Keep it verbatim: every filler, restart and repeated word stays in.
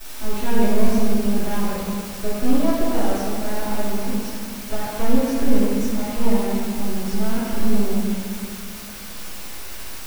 I'm trying to learn something about it, but cleaning up the dust with our items, but from experience, I can, and it's not human.